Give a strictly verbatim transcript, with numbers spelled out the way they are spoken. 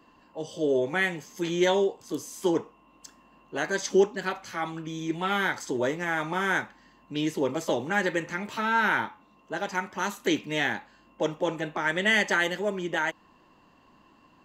โอ้โหแม่งเฟี้ยวสุดๆแล้วก็ชุดนะครับทำดีมากสวยงามมากมีส่วนผสมน่าจะเป็นทั้งผ้าแล้วก็ทั้งพลาสติกเนี่ยปนๆกันไปไม่แน่ใจนะครับว่ามีได